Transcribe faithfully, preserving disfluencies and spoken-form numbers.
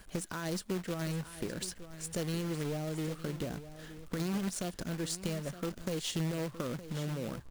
His eyes were dry and fierce, studying the reality of her death, bringing himself to understand that her place should know her no more.